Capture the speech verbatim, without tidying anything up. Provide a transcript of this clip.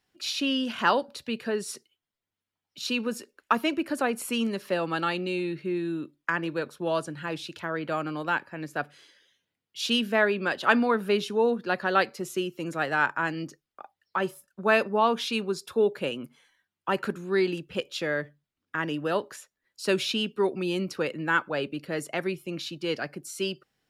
She helped because she was, I think because I'd seen the film and I knew who Annie Wilkes was and how she carried on and all that kind of stuff. She very much, I'm more visual, like I like to see things like that. And I, where, while she was talking, I could really picture Annie Wilkes. So she brought me into it in that way because everything she did, I could see